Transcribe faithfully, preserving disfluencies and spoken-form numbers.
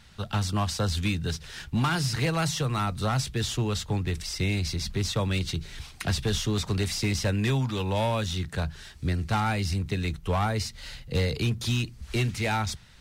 as nossas vidas, mas relacionados às pessoas com deficiência, especialmente as pessoas com deficiência neurológica, mentais, intelectuais, eh, em que, entre aspas,